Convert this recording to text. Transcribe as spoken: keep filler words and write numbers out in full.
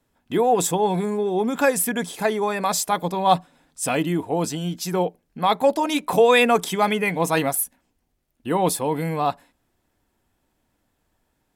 両将軍をお迎えする機会を得ましたことは、在留邦人一同誠に光栄の極みでございます。両将軍は